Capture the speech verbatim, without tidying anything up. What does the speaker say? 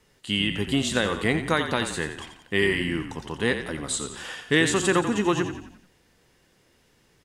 北京市内は厳戒態勢ということであります。えー、そしてろくじごじゅっ